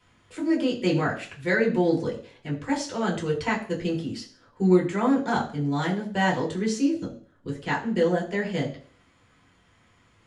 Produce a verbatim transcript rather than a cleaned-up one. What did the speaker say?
From the gate they marched very boldly and pressed on to attack the Pinkies, who were drawn up in line of battle to receive them, with Cap'n Bill at their head.